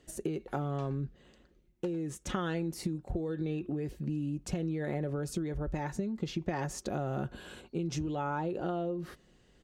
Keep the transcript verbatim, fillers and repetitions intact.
It um, is time to coordinate with the ten year anniversary of her passing, because she passed uh, in July of